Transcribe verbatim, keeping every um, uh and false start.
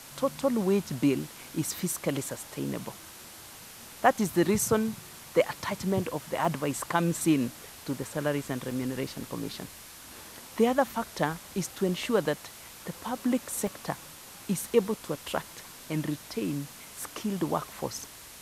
total wage bill is fiscally sustainable. That is the reason the attachment of the advice comes in to the Salaries and Remuneration Commission. The other factor is to ensure that the public sector is able to attract and retain skilled workforce